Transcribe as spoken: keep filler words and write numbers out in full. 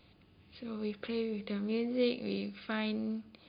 So we play with the music, we find